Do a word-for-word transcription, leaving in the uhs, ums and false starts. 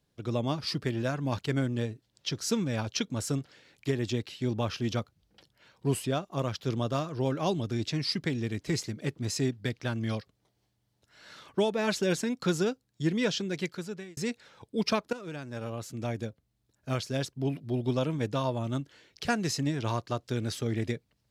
Yargılama şüpheliler mahkeme önüne çıksın veya çıkmasın gelecek yıl başlayacak. Rusya araştırmada rol almadığı için şüphelileri teslim etmesi beklenmiyor. Rob Erslers'in kızı, yirmi yaşındaki kızı Daisy uçakta ölenler arasındaydı. Erslers bulguların ve davanın kendisini rahatlattığını söyledi.